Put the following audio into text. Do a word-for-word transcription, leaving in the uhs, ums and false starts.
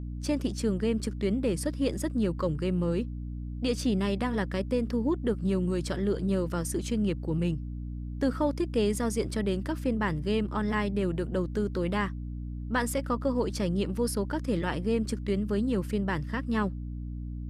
trên thị trường game trực tuyến để xuất hiện rất nhiều cổng game mới. Địa chỉ này đang là cái tên thu hút được nhiều người chọn lựa nhờ vào sự chuyên nghiệp của mình. Từ khâu thiết kế giao diện cho đến các phiên bản game online đều được đầu tư tối đa. Bạn sẽ có cơ hội trải nghiệm vô số các thể loại game trực tuyến với nhiều phiên bản khác nhau.